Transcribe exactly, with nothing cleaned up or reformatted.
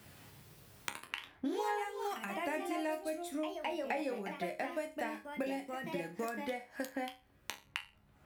Ŋua la ŋɔ atadi la ƒe tsro eye wòɖe eƒe ta kple blegbɔ ɖe xexe.